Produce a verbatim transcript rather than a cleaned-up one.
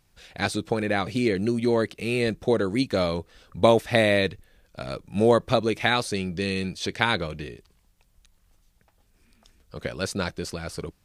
As was pointed out here, New York and Puerto Rico both had uh, more public housing than Chicago did. Okay, let's knock this last little